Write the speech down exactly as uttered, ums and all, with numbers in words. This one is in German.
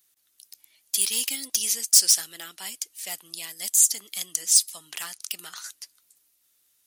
Die Regeln dieser Zusammenarbeit werden ja letzten Endes vom Rat gemacht.